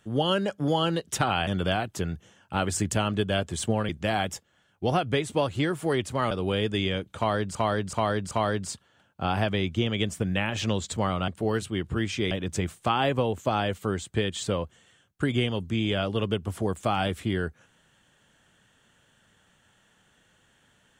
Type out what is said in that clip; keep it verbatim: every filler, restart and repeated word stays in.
one one tie into that, and obviously Tom did that this morning. That we'll have baseball here for you tomorrow. By the way, the uh, Cards, Cards, Cards, Cards uh, have a game against the Nationals tomorrow night for us. We appreciate it. It's a five oh five first pitch, so pregame will be a little bit before five here.